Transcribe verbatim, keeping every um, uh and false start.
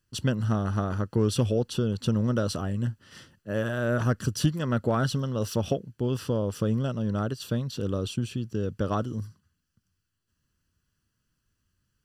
mænd har, har, har gået så hårdt til, til nogle af deres egne. Uh, har kritikken af Maguire simpelthen været for hård, både for, for England og Uniteds fans, eller synes I, det er berettiget?